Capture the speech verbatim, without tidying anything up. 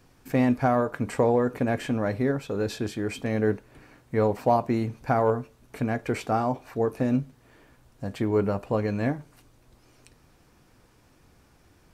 fan power controller connection right here. So this is your standard, the old floppy power connector style four pin that you would uh, plug in there.